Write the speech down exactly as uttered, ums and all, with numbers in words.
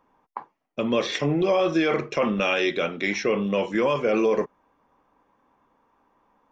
Ymoshlyngodd i'r tonnau gan geisio nofio fel orbwm.